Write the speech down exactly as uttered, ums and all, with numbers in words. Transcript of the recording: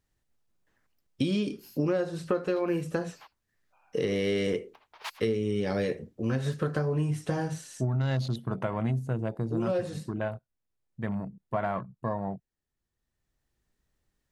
Y uno de sus protagonistas, eh, eh, a ver, uno de sus protagonistas, Uno de sus protagonistas, ya que es una uno de sus, película de, mu- para promo-